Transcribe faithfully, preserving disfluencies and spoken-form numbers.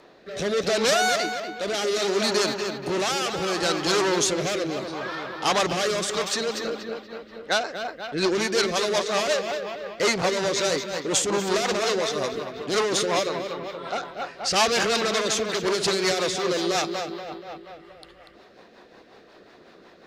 ক্ষমতা নেই, তবে আল্লাহর ওলিদের গোলাম হয়ে যান। জোরে বলুন সুবহানাল্লাহ। আমার ভাই অস্কর ছিলেন, হ্যাঁ, যদি ওলিদের ভালোবাসা হয় এই ভালোবাসায় রাসূলুল্লাহর ভালোবাসা হবে। জোরে বলুন সুবহানাল্লাহ। সাহাবা ইকরামরা রাসূলকে বলেছিলেন, ইয়া রাসূলুল্লাহ,